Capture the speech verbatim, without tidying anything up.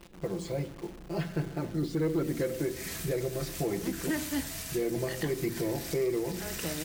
prosaico. Me gustaría platicarte de algo más poético, de algo más poético, pero okay.